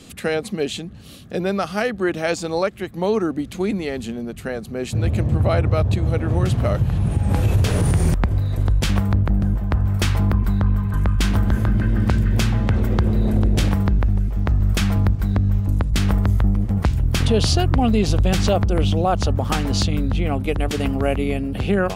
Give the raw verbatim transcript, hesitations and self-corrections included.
transmission, and then the hybrid has an electric motor between the engine and the transmission that can provide about two hundred horsepower. To set one of these events up, there's lots of behind the scenes, you know, getting everything ready. And here